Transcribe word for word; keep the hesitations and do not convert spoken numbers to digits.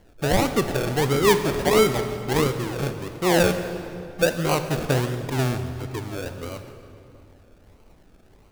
Marketing was a little famous worthy as before, but not the same gloom as the water.